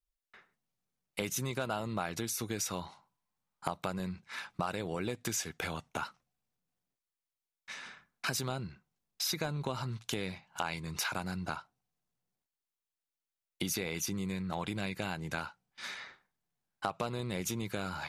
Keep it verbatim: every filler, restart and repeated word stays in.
애진이가 낳은 말들 속에서 아빠는 말의 원래 뜻을 배웠다. 하지만 시간과 함께 아이는 자라난다. 이제 애진이는 어린아이가 아니다. 아빠는 애진이가